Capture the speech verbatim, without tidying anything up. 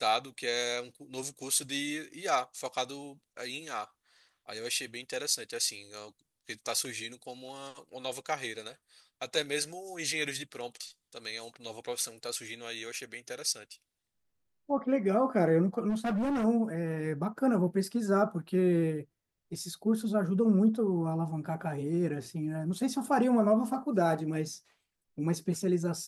adaptado, que é um cu- novo curso de I A, focado em I A. Aí eu achei bem interessante, assim, ó, que ele está surgindo como uma, uma nova carreira, né? Até mesmo engenheiros de prompt também é uma nova profissão que está surgindo aí, eu achei bem interessante. Pô, que legal, cara. Eu não, co- não sabia, não. É bacana, eu vou pesquisar, porque esses cursos ajudam muito a alavancar a carreira, assim, né? Não sei se eu faria uma nova faculdade, mas uma especialização